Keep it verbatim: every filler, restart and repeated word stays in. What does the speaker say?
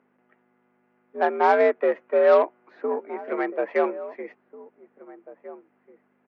La nave testeó su instrumentación.